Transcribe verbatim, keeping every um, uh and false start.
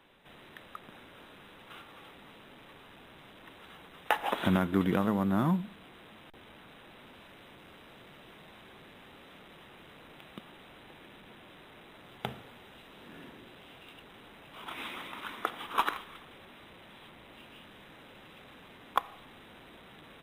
And I'll do the other one now.